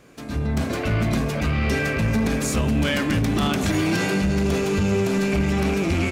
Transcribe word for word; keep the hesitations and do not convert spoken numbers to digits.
Somewhere in my dreams